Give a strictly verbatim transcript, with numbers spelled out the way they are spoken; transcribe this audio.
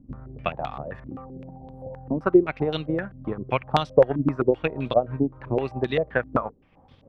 bei der AfD. Außerdem erklären wir hier im Podcast, warum diese Woche in Brandenburg tausende Lehrkräfte auf